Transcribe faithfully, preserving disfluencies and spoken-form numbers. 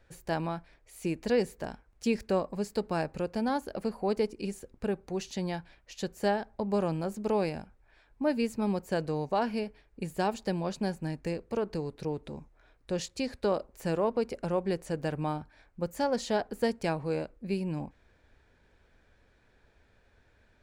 система Сі триста. Ті, хто виступає проти нас, виходять із припущення, що це оборонна зброя. Ми візьмемо це до уваги і завжди можна знайти протиотруту. Тож ті, хто це робить, роблять це дарма, бо це лише затягує війну.